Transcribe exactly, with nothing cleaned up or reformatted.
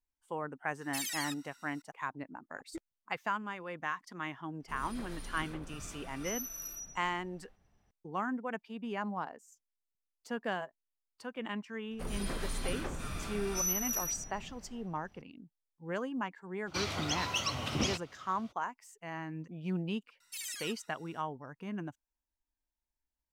for the president and different cabinet members. I found my way back to my hometown when the time in D C ended and learned what a P B M was. Took a took an entry into the space to manage our specialty marketing. Really, my career grew from there. It is a complex and unique space that we all work in, and the